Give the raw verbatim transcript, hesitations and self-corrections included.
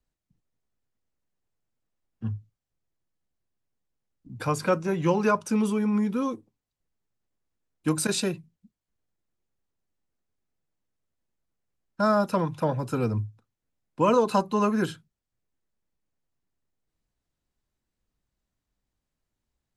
Hı. Kaskadya yol yaptığımız oyun muydu? Yoksa şey. Ha, tamam tamam, hatırladım. Bu arada o tatlı olabilir.